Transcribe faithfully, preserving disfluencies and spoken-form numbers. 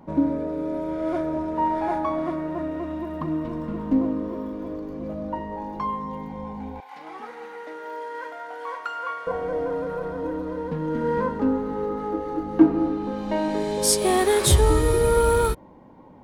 写得出